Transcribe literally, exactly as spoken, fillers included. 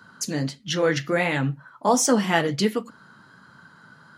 George Graham also had a difficult